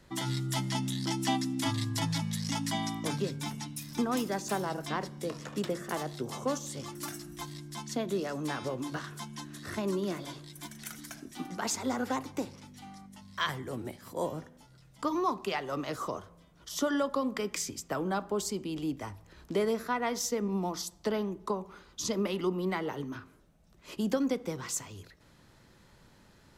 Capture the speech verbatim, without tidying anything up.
Oye, no irás a largarte y dejar a tu José. Sería una bomba. Genial. ¿Vas a largarte? A lo mejor. ¿Cómo que a lo mejor? Solo con que exista una posibilidad de dejar a ese mostrenco se me ilumina el alma. ¿Y dónde te vas a ir?